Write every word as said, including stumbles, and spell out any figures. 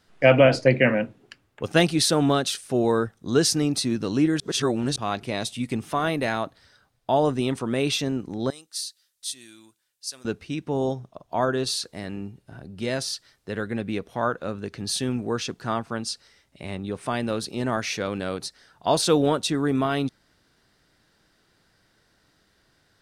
God bless. Take care, man. Well, thank you so much for listening to the Leaders But Sure Wellness podcast. You can find out all of the information, links to some of the people, artists, and uh, guests that are going to be a part of the Consumed Worship Conference, and you'll find those in our show notes. Also want to remind